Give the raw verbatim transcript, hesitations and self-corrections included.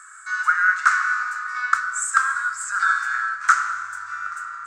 Where are you, son of sun?